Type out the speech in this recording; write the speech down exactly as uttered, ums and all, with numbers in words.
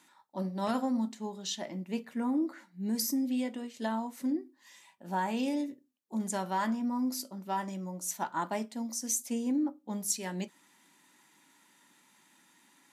und neuromotorische Entwicklung müssen wir durchlaufen, weil unser Wahrnehmungs- und Wahrnehmungsverarbeitungssystem uns ja mit